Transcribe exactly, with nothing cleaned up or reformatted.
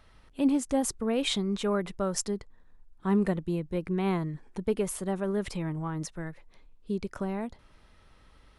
In his desperation, George boasted, "I'm going to be a big man, the biggest that ever lived here in Winesburg," he declared.